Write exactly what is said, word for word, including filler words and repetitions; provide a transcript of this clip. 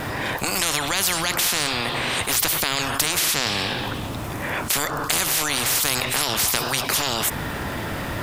No, the resurrection is the foundation for everything else that we call